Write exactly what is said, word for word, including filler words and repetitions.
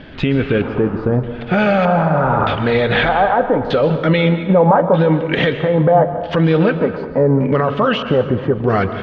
Team if they stayed the same? Ah, man, I, I think so. I mean, you know, Michael and them had came back from the Olympics, and when our first championship run,